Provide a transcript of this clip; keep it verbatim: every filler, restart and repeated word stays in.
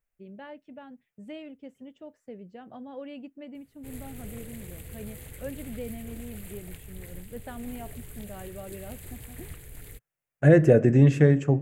diyeyim. Belki ben Z ülkesini çok seveceğim ama oraya gitmediğim için bundan haberim yok. Hani önce bir denemeliyiz diye düşünüyorum. Ve sen bunu yapmışsın galiba biraz. Evet ya dediğin şey çok